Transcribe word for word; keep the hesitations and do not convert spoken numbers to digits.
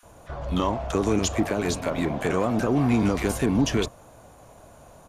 No, todo el hospital está bien, pero anda un niño que hace mucho es...